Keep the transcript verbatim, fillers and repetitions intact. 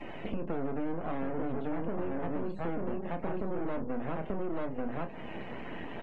people within our religion. How can we, how can we serve them? How can we love them? How can we love them? How